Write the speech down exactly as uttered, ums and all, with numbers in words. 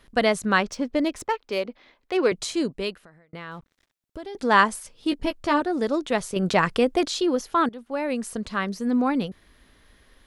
but as might have been expected, they were too big for her now. But at last he picked out a little dressing jacket that she was fond of wearing sometimes in the morning.